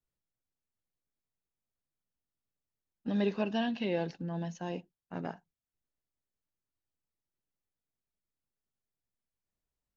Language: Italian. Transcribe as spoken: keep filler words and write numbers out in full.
Non mi ricordo neanche io il nome, sai? Vabbè.